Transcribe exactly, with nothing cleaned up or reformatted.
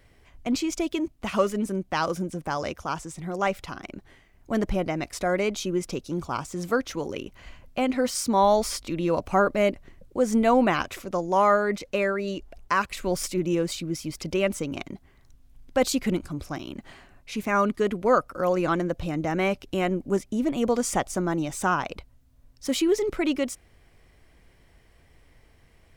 And she's taken thousands and thousands of ballet classes in her lifetime. When the pandemic started, she was taking classes virtually, and her small studio apartment was no match for the large, airy, actual studios she was used to dancing in. But she couldn't complain. She found good work early on in the pandemic and was even able to set some money aside. So she was in pretty good